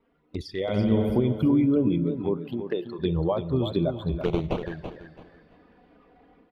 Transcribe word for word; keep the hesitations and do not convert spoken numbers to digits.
Ese año fue incluido en el mejor quinteto de novatos de la conferencia.